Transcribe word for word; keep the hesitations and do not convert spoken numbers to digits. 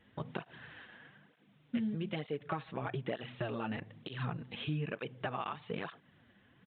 Mutta mm. miten siitä kasvaa itselle sellainen ihan hirvittävä asia,